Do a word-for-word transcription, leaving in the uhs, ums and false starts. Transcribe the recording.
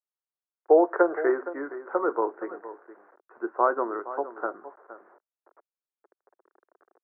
Four countries use televoting to decide on their top ten.